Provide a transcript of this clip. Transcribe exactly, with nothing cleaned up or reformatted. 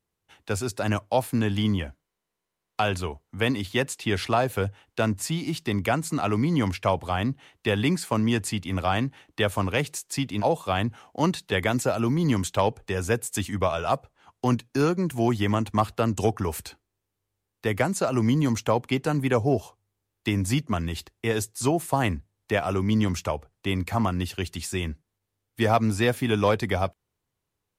Das ist eine offene Linie. Also, wenn ich jetzt hier schleife, dann ziehe ich den ganzen Aluminiumstaub rein, der links von mir zieht ihn rein, der von rechts zieht ihn auch rein und der ganze Aluminiumstaub, der setzt sich überall ab und irgendwo jemand macht dann Druckluft. Der ganze Aluminiumstaub geht dann wieder hoch. Den sieht man nicht, er ist so fein, der Aluminiumstaub, den kann man nicht richtig sehen. Wir haben sehr viele Leute gehabt,